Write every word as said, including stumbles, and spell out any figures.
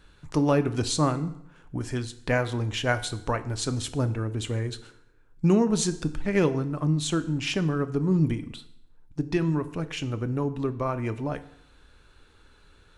The light of the sun, with his dazzling shafts of brightness and the splendor of his rays, nor was it the pale and uncertain shimmer of the moonbeams, the dim reflection of a nobler body of light.